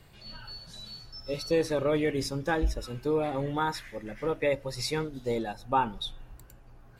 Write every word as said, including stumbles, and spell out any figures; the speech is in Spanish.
Este desarrollo horizontal se acentúa aún más por la propia disposición de las vanos.